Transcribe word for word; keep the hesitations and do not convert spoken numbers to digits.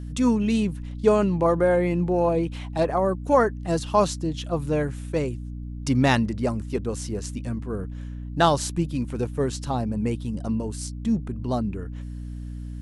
Do leave yon barbarian boy at our court as hostage of their faith," demanded young Theodosius the emperor, now speaking for the first time and making a most stupid blunder.